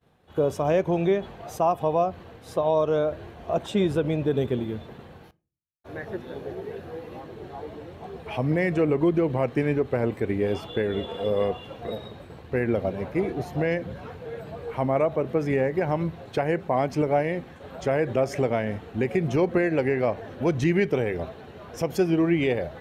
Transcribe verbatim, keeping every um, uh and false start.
सहायक होंगे साफ़ हवा और अच्छी ज़मीन देने के लिए। हमने जो लघु उद्योग भारती ने जो पहल करी है इस पेड़ पेड़ लगाने की, उसमें हमारा पर्पज़ ये है कि हम चाहे पाँच लगाएं चाहे दस लगाएं, लेकिन जो पेड़ लगेगा वो जीवित रहेगा। सबसे ज़रूरी ये है।